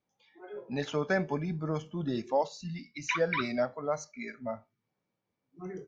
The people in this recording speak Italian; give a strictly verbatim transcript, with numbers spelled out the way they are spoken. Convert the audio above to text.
Nel suo tempo libero studia i fossili e si allena con la scherma.